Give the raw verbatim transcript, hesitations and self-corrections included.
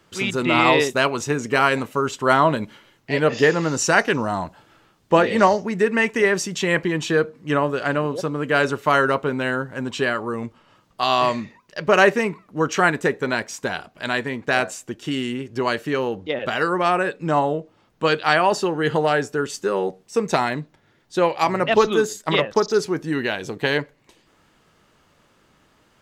in did. the house. That was his guy in the first round, and we ended up getting him in the second round. But, yeah. you know, we did make the A F C Championship. You know, the, I know some of the guys are fired up in there in the chat room. Um, but I think we're trying to take the next step, and I think that's the key. Do I feel yeah. better about it? No. But I also realize there's still some time. So I'm going to put this I'm yes. going to put this with you guys, okay?